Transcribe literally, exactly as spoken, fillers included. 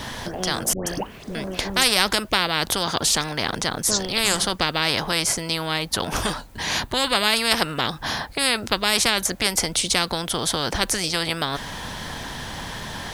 这样子，嗯，那也要跟爸爸做好商量，这样子，因为有时候爸爸也会是另外一种，不过爸爸因为很忙，因为爸爸一下子变成居家工作的时候，他自己就已经忙。